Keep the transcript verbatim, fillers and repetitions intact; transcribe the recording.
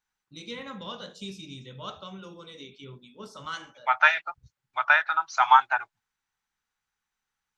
लेकिन है ना बहुत अच्छी सीरीज है, बहुत कम लोगों ने देखी होगी, वो समांतर। पता है तो बताए तो नाम समांतर।